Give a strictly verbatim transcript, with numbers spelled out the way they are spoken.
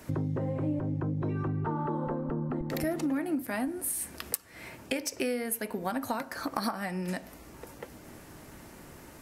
Good morning, friends. It is like one o'clock on